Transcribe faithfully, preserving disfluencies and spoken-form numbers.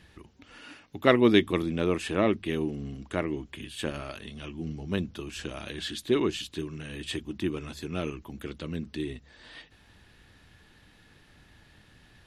O cargo de coordinador xeral, que é un cargo que xa en algún momento xa existeu, existe unha executiva nacional concretamente